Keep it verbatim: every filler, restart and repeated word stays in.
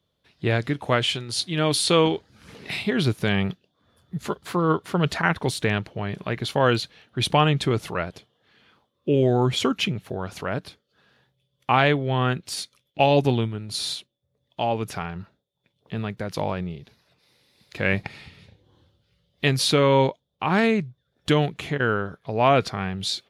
Yeah, good questions. You know, so here's the thing. For, for from a tactical standpoint, like as far as responding to a threat or searching for a threat, I want all the lumens all the time. And like, that's all I need. Okay. And so I don't care a lot of times